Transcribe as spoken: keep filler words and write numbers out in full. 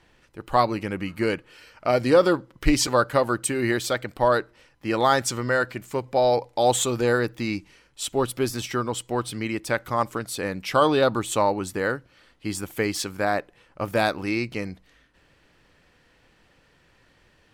they're probably going to be good. Uh, the other piece of our cover, too, here, second part, the Alliance of American Football, also there at the Sports Business Journal Sports and Media Tech Conference, and Charlie Ebersol was there. He's the face of that of that league, and